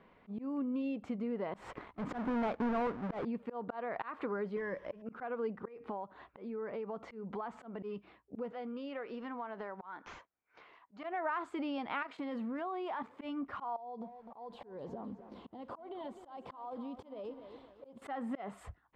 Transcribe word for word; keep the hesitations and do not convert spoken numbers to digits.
You need to do this, and something that, you know, that you feel better afterwards. You're incredibly grateful that you were able to bless somebody with a need or even one of their wants. Generosity in action is really a thing called altruism. And according to Psychology Today, it says this: